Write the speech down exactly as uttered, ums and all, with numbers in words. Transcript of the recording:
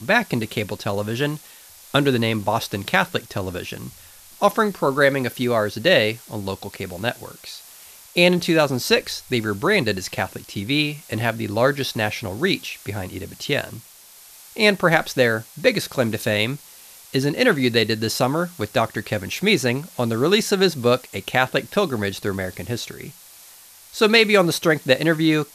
back into cable television under the name Boston Catholic Television, offering programming a few hours a day on local cable networks. And in two thousand six, they rebranded as Catholic T V and have the largest national reach behind E W T N. And perhaps their biggest claim to fame is an interview they did this summer with Doctor Kevin Schmiesing on the release of his book, A Catholic Pilgrimage Through American History. So maybe on the strength of that interview,